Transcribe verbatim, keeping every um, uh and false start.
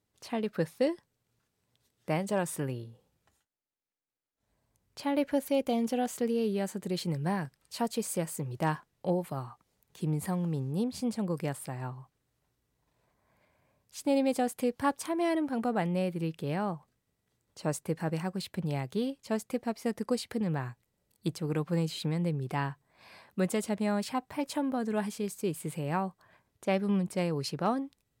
찰리 푸스, Dangerously. 찰리 푸스의 Dangerously에 이어서 들으신 음악 처치스였습니다. Over, 김성민님 신청곡이었어요. 신혜림의 저스트팝 참여하는 방법 안내해 드릴게요. 저스트팝에 하고 싶은 이야기, 저스트팝에서 듣고 싶은 음악 이쪽으로 보내주시면 됩니다. 문자 참여 샵 팔천 번으로 하실 수 있으세요. 짧은 문자에 오십 원,